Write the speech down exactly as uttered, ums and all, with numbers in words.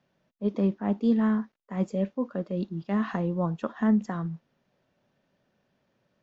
你哋快啲啦!大姐夫佢哋而家喺黃竹坑站